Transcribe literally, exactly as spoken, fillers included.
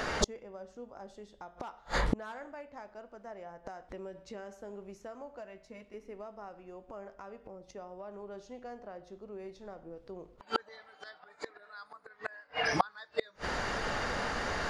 છે એવા શુભ આશીષ આપવા નારણભાઈ ઠાકર પધાર્યા હતા. તેમજ જ્યાં સંઘ વિસામો કરે છે તે સેવાભાવીઓ પણ આવી પહોંચ્યા હોવાનું રજનીકાંત રાજ્યગુરુએ જણાવ્યું હતું.